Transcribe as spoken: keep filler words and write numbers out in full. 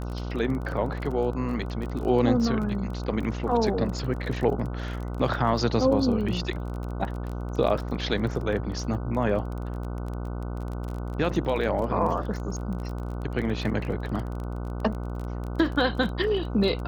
schlimm krank geworden mit Mittelohrenentzündung oh und dann mit dem Flugzeug oh. dann zurückgeflogen nach Hause. Das oh. war so richtig, so auch ein schlimmes Erlebnis. Ne? Naja. Ja, die Balearen. Oh, das ist nicht. Die bringen nicht immer Glück, ne? Nee,